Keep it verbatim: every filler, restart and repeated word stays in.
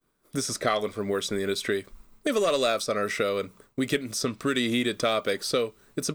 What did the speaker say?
This is Colin from Worse in the Industry. We have a lot of laughs on our show, and we get into some pretty heated topics, so it's a